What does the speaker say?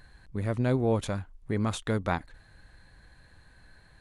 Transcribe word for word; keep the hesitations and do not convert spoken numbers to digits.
We have no water. We must go back.